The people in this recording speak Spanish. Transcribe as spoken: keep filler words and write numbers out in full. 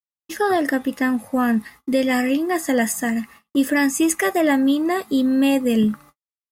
Hijo del capitán Juan de la Reina Salazar y Francisca de la Mina y Medel.